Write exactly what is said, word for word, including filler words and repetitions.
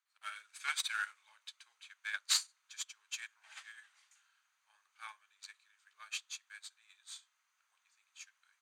Uh, the first area I'd like to talk to you about is just your general view on the Parliament executive relationship as it is, and what you think it should be.